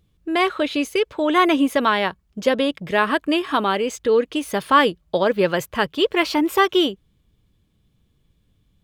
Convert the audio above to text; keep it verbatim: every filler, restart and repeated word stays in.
मैं खुशी से फूला नहीं समाया जब एक ग्राहक ने हमारे स्टोर की सफाई और व्यवस्था की प्रशंसा की।